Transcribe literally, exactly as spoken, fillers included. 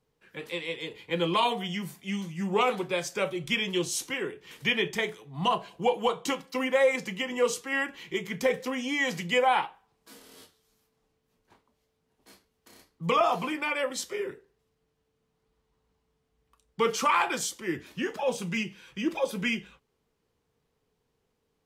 And, and, and, and the longer you, you, you run with that stuff, it get in your spirit. Then it take month. What, what took three days to get in your spirit, it could take three years to get out. Blood bleeding out every spirit. But try the spirit. You're supposed to be, you're supposed to be